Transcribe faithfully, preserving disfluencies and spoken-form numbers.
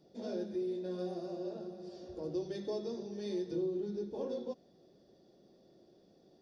Medina কদমে কদমে দরুদ পড়ব